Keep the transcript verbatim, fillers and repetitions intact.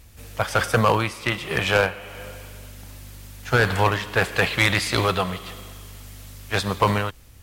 tak sa chceme uistiť, že čo je dôležité v tej chvíli si uvedomiť, že sme pominuli